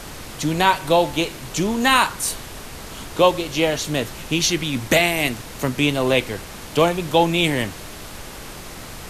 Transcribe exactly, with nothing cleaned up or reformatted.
Do not go get, do not go get J R. Smith. He should be banned from being a Laker. Don't even go near him.